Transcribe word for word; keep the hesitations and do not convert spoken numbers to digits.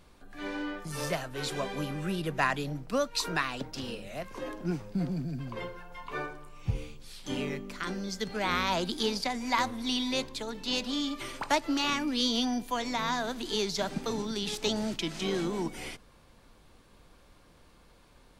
Love is what we read about in books, my dear. Here comes the bride is a lovely little ditty, but marrying for love is a foolish thing to do.